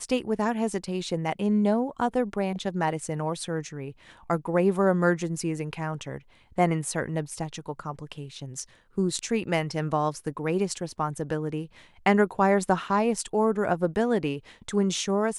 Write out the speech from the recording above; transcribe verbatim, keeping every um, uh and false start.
state without hesitation that in no other branch of medicine or surgery are graver emergencies encountered than in certain obstetrical complications, whose treatment involves the greatest responsibility and requires the highest order of ability to ensure a